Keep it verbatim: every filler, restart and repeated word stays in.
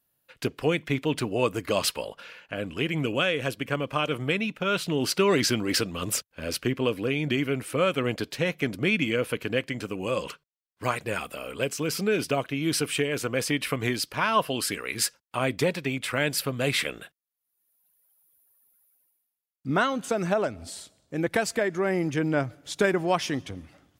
to point people toward the gospel, and leading the way has become a part of many personal stories in recent months as people have leaned even further into tech and media for connecting to the world. Right now, though, let's listen as Doctor Youssef shares a message from his powerful series, Identity Transformation. Mount Saint Helens in the Cascade Range in the state of Washington